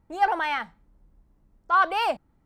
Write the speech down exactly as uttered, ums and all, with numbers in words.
เงียบทำไมอ่ะตอบดิ